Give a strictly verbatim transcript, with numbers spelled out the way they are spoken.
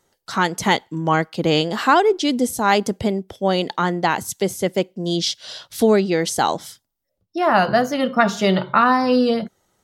content marketing. How did you decide to pinpoint on that specific niche for yourself? Yeah, that's a good question. I